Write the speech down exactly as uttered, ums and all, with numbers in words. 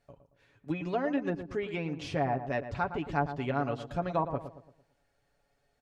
We learned in this pregame chat that Tati Castellanos, coming off of